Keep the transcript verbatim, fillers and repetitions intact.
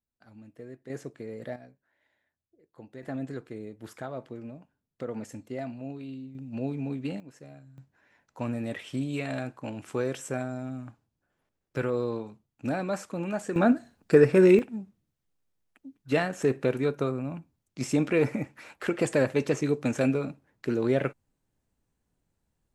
aumenté de peso, que era completamente lo que buscaba, pues, ¿no? Pero me sentía muy, muy, muy bien, o sea, con energía, con fuerza, pero nada más con una semana que dejé de ir, ya se perdió todo, ¿no? Y siempre, creo que hasta la fecha sigo pensando que lo voy a